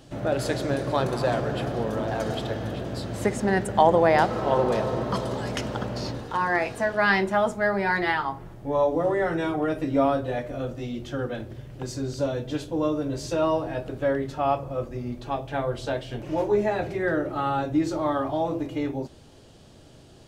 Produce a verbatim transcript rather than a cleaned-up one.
About a six-minute climb is average for uh, average technicians. Six minutes all the way up? All the way up. Oh my gosh. All right, so Ryan, tell us where we are now. Well, where we are now, we're at the yaw deck of the turbine. This is uh, just below the nacelle at the very top of the top tower section. What we have here, uh, these are all of the cables.